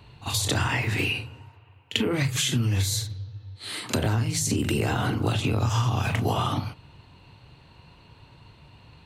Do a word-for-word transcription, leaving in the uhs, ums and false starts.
Lost Ivy, directionless, but I see beyond what your heart wants.